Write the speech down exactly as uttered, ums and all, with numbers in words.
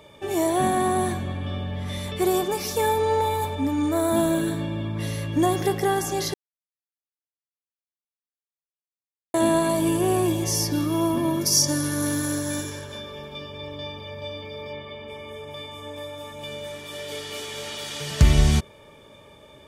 Я, рівних йому нема, найпрекрасніше Ісуса.